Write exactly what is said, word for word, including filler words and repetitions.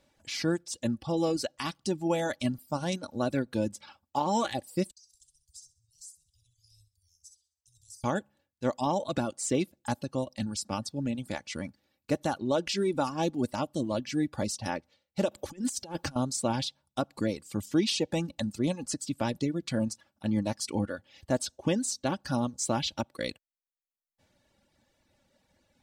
shirts and polos, activewear, and fine leather goods, all at fifty part. They're all about safe, ethical, and responsible manufacturing. Get that luxury vibe without the luxury price tag. Hit up quince.com slash upgrade for free shipping and three sixty-five day returns on your next order. That's quince.com slash upgrade.